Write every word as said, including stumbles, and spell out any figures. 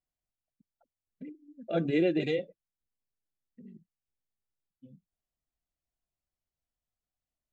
और धीरे धीरे